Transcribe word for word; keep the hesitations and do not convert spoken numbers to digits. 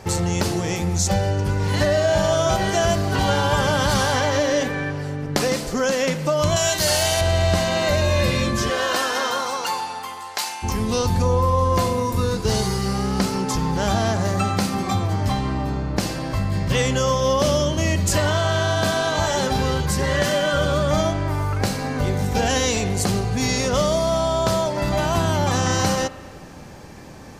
Need wings, help them fly. They pray for an angel to look over them tonight. They know only time will tell if things will be alright.